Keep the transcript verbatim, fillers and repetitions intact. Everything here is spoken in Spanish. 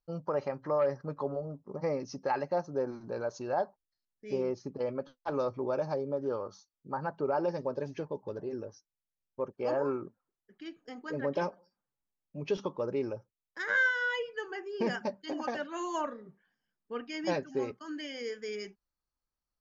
un, por ejemplo, es muy común eh, si te alejas del- de la ciudad, que Sí. si te metes a los lugares ahí medios más naturales, encuentras muchos cocodrilos, porque ¿Cómo? el- ¿Qué encuentra qué? encuentras muchos cocodrilos. ¡Ay, no me digas! Tengo terror, porque he visto un Sí, montón de, de